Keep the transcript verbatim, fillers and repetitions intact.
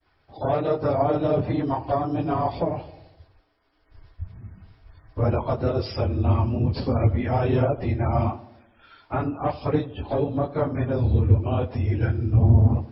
قال تعالى في مقام آخر ولقد أرسلنا موسى بآياتنا أن أخرج قومك من الظلمات إلى النور